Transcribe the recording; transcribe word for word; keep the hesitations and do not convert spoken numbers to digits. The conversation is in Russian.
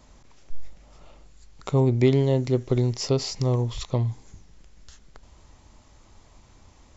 колыбельная для принцесс на русском